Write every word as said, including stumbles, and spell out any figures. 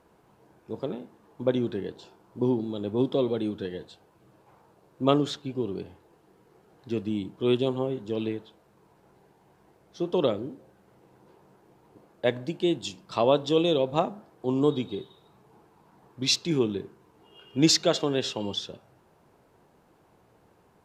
ওখানে বাড়ি উঠে গেছে, বহু মানে বহুতল বাড়ি উঠে গেছে। মানুষ কি করবে যদি প্রয়োজন হয় জলের? সুতরাং একদিকে খাওয়ার জলের অভাব, অন্যদিকে বৃষ্টি হলে নিষ্কাশনের সমস্যা।